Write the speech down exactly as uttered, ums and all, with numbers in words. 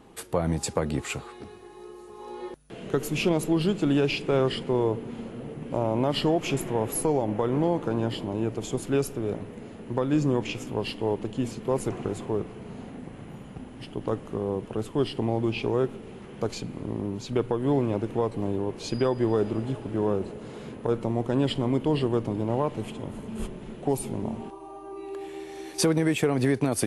в память о погибших. Как священнослужитель я считаю, что а, наше общество в целом больно, конечно, и это все следствие болезни общества, что такие ситуации происходят, что так а, происходит, что молодой человек так себя повел неадекватно, и вот себя убивает, других убивает. Поэтому, конечно, мы тоже в этом виноваты, косвенно. Сегодня вечером в девятнадцать